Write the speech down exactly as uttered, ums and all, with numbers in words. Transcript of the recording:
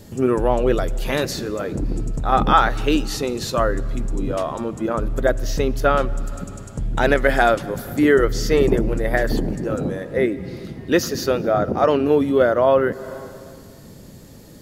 me the wrong way, like cancer. Like, I, I hate saying sorry to people, y'all. I'm gonna be honest. But at the same time, I never have a fear of saying it when it has to be done, man. Hey, listen, Sun God, I don't know you at all.